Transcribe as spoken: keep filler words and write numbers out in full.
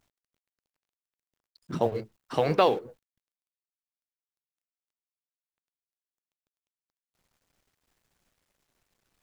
红红豆，